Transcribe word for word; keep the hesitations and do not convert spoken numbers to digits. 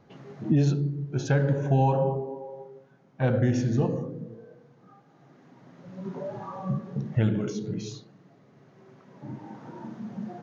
is set for a basis of Hilbert space.